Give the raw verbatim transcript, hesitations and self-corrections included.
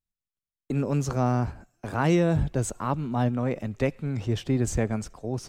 In unserer Reihe das Abendmahl neu entdecken, hier steht es ja ganz groß